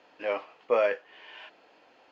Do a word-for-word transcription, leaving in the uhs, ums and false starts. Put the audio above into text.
you know, but